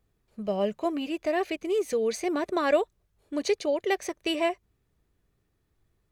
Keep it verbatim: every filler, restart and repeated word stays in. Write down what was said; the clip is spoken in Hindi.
बॉल को मेरी तरफ इतनी जोर से मत मारो। मुझे चोट लग सकती है।